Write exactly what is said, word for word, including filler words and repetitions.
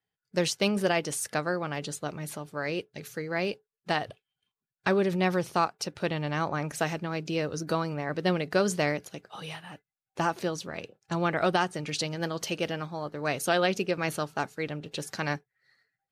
there's things that I discover when I just let myself write, like free write, that I would have never thought to put in an outline because I had no idea it was going there. But then when it goes there, it's like, oh yeah, that that feels right. I wonder, oh, that's interesting. And then I'll take it in a whole other way. So I like to give myself that freedom to just kind of